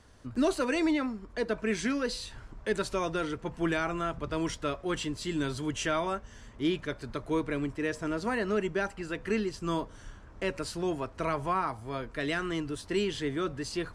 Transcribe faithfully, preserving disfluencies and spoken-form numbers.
Но со временем это прижилось, это стало даже популярно, потому что очень сильно звучало, и как-то такое прям интересное название. Но ребятки закрылись, но это слово «трава» в кальянной индустрии живет до сих